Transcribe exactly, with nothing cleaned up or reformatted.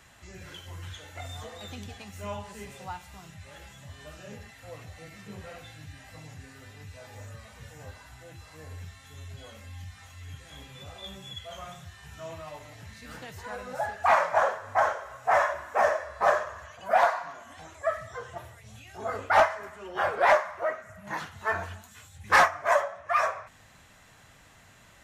I think he thinks this is the last one. She's going to start on the sixth.